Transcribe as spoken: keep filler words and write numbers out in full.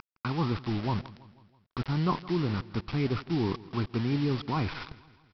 I was a fool once, but I'm not fool enough to play the fool with Benilio's wife.